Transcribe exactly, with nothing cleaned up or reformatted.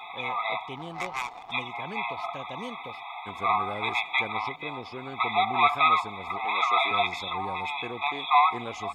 eh, obteniendo medicamentos, tratamientos. Enfermedades que a nosotros nos suenan como muy lejanas en las, en las sociedades desarrolladas, pero que en la sociedad